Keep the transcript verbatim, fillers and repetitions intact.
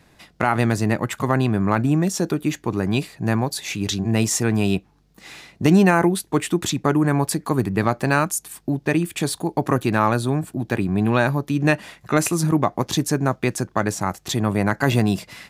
Právě mezi neočkovanými mladými se totiž podle nich nemoc šíří nejsilněji. Denní nárůst počtu případů nemoci covid devatenáct v úterý v Česku oproti nálezům v úterý minulého týdne klesl zhruba o třicet na pět set padesát tři nově nakažených,